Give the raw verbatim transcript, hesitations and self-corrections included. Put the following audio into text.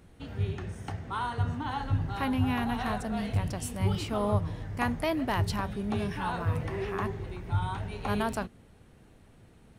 ภายในงานนะคะจะมีการจัดแสดงโชว์การเต้นแบบชาวพื้นเมืองฮาวายนะคะและนอกจาก